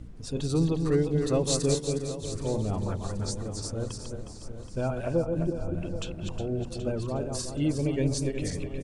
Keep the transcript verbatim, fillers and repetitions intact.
The citizens approve themselves still before now, my prince, the other said. They are ever independent and hold to their rights even against the king.